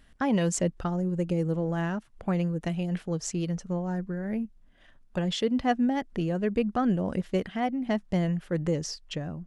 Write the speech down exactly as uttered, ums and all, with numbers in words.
"I know," said Polly with a gay little laugh, pointing with a handful of seed into the library. "But I shouldn't have met the other big bundle if it hadn't have been for this, Joe."